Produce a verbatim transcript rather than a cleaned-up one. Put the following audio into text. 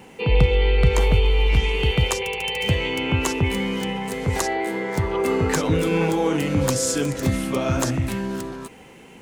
Come the morning, we simplify.